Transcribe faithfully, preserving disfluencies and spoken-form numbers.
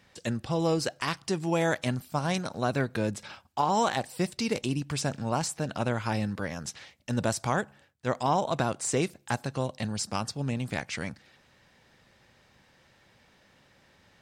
and polos, activewear, and fine leather goods, all at fifty to eighty percent less than other high-end brands. And the best part? They're all about safe, ethical, and responsible manufacturing.